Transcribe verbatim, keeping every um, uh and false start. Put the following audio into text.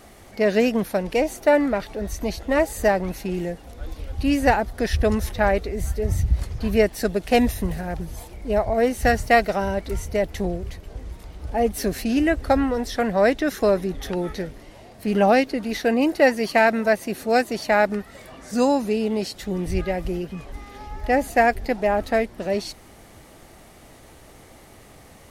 Der Regen von gestern macht uns nicht nass, sagen viele. Diese Abgestumpftheit ist es, die wir zu bekämpfen haben. Ihr äußerster Grad ist der Tod. Allzu viele kommen uns schon heute vor wie Tote, wie Leute, die schon hinter sich haben, was sie vor sich haben. So wenig tun sie dagegen. Das sagte Bertolt Brecht.